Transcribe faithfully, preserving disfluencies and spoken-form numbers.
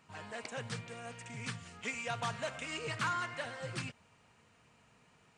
أنا تدتكي هي بالكي عادي